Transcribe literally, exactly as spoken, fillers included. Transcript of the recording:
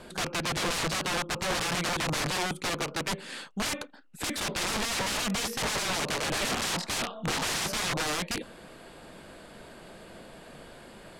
करते थे, जो राजा थे वो पत्ते बनाने के लिए जो मैदा यूज किया करते थे वो एक फिक्स होता है, वो हमारे देश से बना होता था। लेकिन आज का माहौल ऐसा हो गया है कि